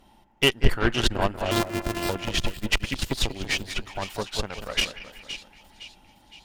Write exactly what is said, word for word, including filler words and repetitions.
It encourages nonviolent technologies to reach peaceful solutions to conflicts and oppression.